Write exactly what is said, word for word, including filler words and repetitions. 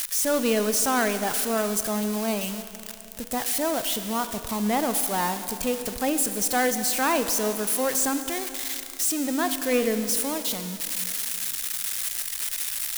Sylvia was sorry that Flora was going away, but that Philip should want the Palmetto flag to take the place of the Stars and Stripes over Fort Sumter seemed a much greater misfortune.